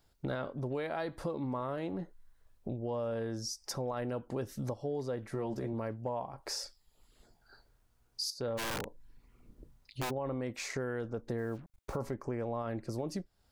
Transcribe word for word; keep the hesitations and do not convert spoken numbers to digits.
Now, the way I put mine was to line up with the holes I drilled in my box. So you want to make sure that they're perfectly aligned, because once you